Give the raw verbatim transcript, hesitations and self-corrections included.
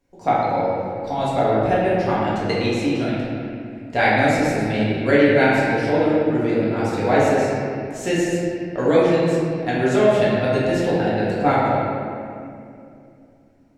Clavicle, caused by repetitive trauma to the A C joint. Diagnosis is made with radiographs of the shoulder revealing osteolysis, cysts, erosions, and resorption of the distal end of the clavicle.